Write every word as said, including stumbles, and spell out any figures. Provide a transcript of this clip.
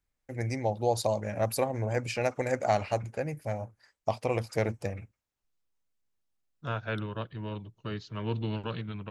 شايف ان دي موضوع صعب يعني. انا بصراحه ما بحبش ان انا اكون عبء على حد تاني، فاختار الاختيار التاني. اه حلو، رأي برضه كويس. انا برضه من رأيي ان